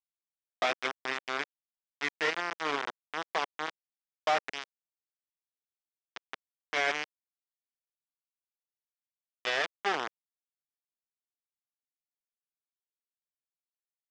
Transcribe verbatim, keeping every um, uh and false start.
fazer um vídeo e tem um, um famoso quadrinho